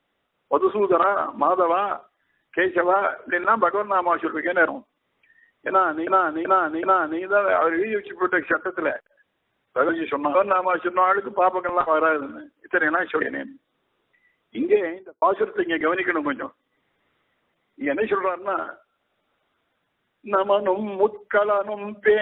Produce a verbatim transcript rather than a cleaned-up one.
மதுசூதனா, மாதவா, கேசவா இப்படின்லாம் பகவன் நாமா சொல்றீங்க நேரம். ஏன்னா நீனா நீனா நீனா நீ தான் அவர் எழுதி வச்சு போட்ட சட்டத்துல பகவதி சொன்னாங்க நாம சொன்ன ஆளுக்கு பாப்பங்கள்லாம் வராதுன்னு இத்தனை நான் சொல்லினேன். இங்கே இந்த பாசுரத்தை இங்க கவனிக்கணும் கொஞ்சம். இங்க என்ன சொல்றாருன்னா, நமனும் முட்களனும் பே